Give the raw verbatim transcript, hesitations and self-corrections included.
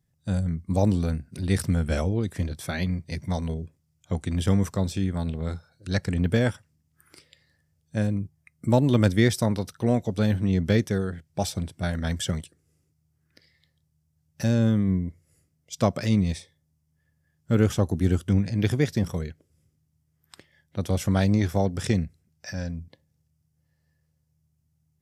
Um, wandelen ligt me wel. Ik vind het fijn. Ik wandel ook in de zomervakantie. Wandelen we lekker in de bergen. En wandelen met weerstand, dat klonk op de een of andere manier beter passend bij mijn persoontje. Um, stap één is een rugzak op je rug doen en de gewicht ingooien. Dat was voor mij in ieder geval het begin. En